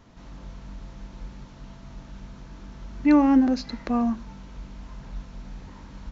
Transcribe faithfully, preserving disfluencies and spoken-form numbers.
милана выступала